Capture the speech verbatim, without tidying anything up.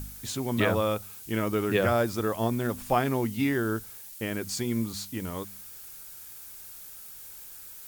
Suomela, yeah. you know, they're, they're yeah. guys that are on their final year, and it seems, you know,